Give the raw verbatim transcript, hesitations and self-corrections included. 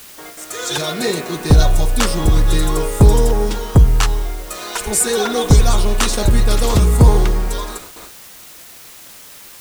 J'ai jamais écouté la prof, toujours été au fond. J'pensais au nom de l'argent qui chapita dans le fond.